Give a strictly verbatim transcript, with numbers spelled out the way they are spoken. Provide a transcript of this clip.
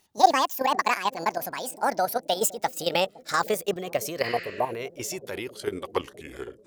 یہ روایت سورہ بقرہ آیت نمبر دو سو بائیس اور دو سو تیئیس کی تفسیر میں حافظ ابن کثیر رحمۃ اللہ نے اسی طریق سے نقل کی ہے۔